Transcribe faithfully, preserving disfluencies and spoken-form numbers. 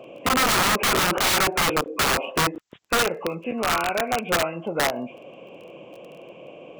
e non anche mancare i presupposti per continuare la joint venture.